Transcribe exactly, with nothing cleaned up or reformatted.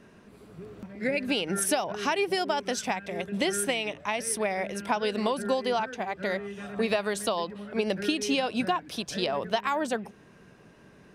Greg Veen, so how do you feel about this tractor? This thing, I swear, is probably the most Goldilocks tractor we've ever sold. I mean, the P T O, you got P T O. The hours are